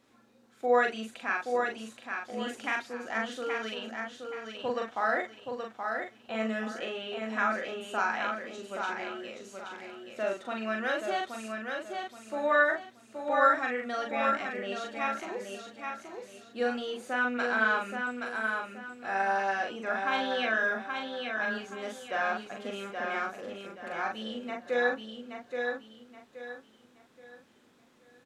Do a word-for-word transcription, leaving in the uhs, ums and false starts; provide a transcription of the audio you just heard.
for these capsules. For these capsules. And these capsules actually actually pull apart, pull apart, and there's a and powder inside, which is what you're going to use. So twenty-one rose hips, twenty-one rose hips, four four hundred milligram echinacea capsules. You'll need some um some um uh either honey or honey or I'm using this stuff. I can't even pronounce it. Agave nectar, nectar, nectar.